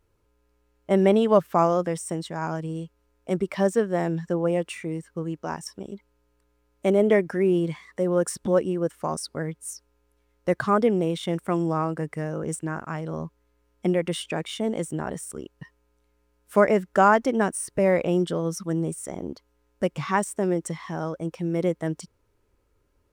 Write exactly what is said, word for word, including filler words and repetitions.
And many will follow their sensuality, and because of them, the way of truth will be blasphemed. And in their greed, they will exploit you with false words. Their condemnation from long ago is not idle, and their destruction is not asleep. For if God did not spare angels when they sinned, but cast them into hell and committed them to